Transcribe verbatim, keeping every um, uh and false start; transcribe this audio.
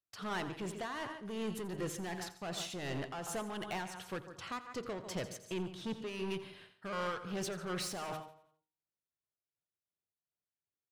time, because that leads into this next question. Uh, someone asked for tactical tips in keeping her, his or herself